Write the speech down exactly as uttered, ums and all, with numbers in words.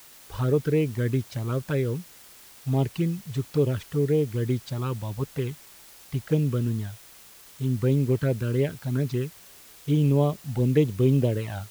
ᱵᱷᱟᱨᱚᱛ ᱨᱮ ᱜᱟᱹᱰᱤ ᱪᱟᱞᱟᱣ ᱛᱟᱭᱚᱢ ᱢᱟᱨᱠᱤᱱ ᱡᱩᱠᱛᱚᱨᱟᱥᱴᱨᱚ ᱨᱮ ᱜᱟᱹᱰᱤ ᱪᱟᱞᱟᱣ ᱵᱟᱵᱚᱫᱛᱮ ᱴᱤᱠᱟᱹᱱ ᱵᱟᱹᱱᱩᱧᱟ ᱾ ᱤᱧ ᱵᱟᱹᱧ ᱜᱚᱴᱟ ᱫᱟᱲᱮᱭᱟᱜ ᱠᱟᱱᱟ ᱡᱮ ᱤᱧ ᱱᱚᱣᱟ ᱵᱚᱱᱫᱮᱡ ᱵᱟᱹᱧ ᱫᱟᱲᱮᱭᱟᱜᱼᱟ ᱾